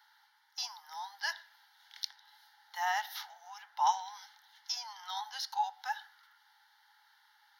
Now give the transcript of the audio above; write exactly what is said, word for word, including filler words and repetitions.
innom det. Der for ballen innom det skåpet.